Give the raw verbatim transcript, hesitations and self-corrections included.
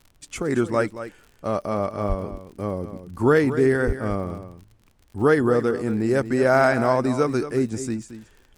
traders like uh, uh, uh, uh, Gray there, uh, Ray rather, in the F B I and all these other agencies,